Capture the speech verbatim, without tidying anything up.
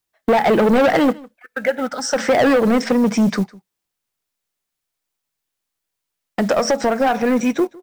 لا الاغنيه بقى اللي بجد بتاثر فيها قوي اغنيه فيلم تيتو. انت اصلا اتفرجت على فيلم تيتو؟